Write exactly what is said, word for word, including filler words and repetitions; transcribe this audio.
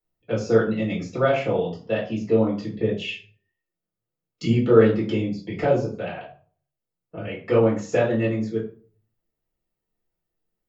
a certain innings threshold that he's going to pitch deeper into games because of that. Like going seven innings with